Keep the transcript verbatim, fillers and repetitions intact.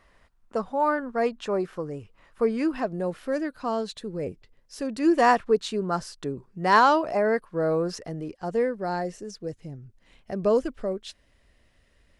the horn right joyfully, for you have no further cause to wait. So do that which you must do." Now Eric rose, and the other rises with him, and both approach.